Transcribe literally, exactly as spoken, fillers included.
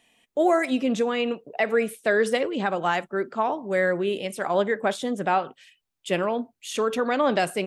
Or you can join every Thursday. We have a live group call where we answer all of your questions about general short-term rental investing.